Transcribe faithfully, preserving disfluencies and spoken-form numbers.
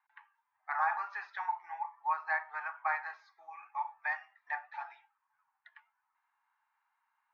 A rival system of note was that developed by the school of Ben Naphtali.